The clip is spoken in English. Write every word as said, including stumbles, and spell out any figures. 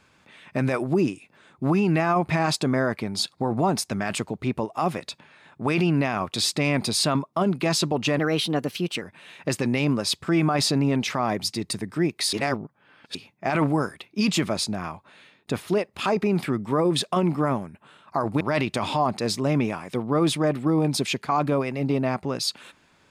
and that we, we now past Americans, were once the magical people of it, waiting now to stand to some unguessable generation of the future, as the nameless pre-Mycenaean tribes did to the Greeks. At a word, each of us now, to flit piping through groves ungrown, are ready to haunt as Lamii the rose-red ruins of Chicago and Indianapolis,